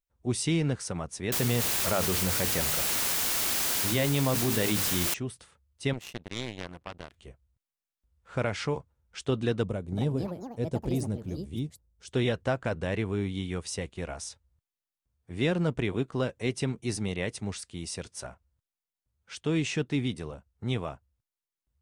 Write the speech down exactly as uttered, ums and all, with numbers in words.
усеянных самоцветами радужных оттенков. Я не могу дарить ей чувств, тем щедрее я на подарки. Хорошо, что для Доброгневы это признак любви, что я так одариваю ее всякий раз. Верно привыкла этим измерять мужские сердца. Что еще ты видела, Нева?